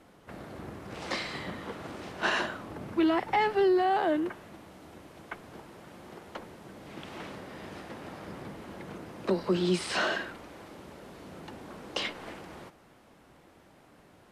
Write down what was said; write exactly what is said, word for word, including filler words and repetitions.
Will I ever learn? Boys.